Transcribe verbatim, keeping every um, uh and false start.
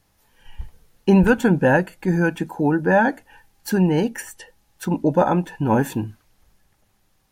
In Württemberg gehörte Kolberg zunächst zum Oberamt Neuffen.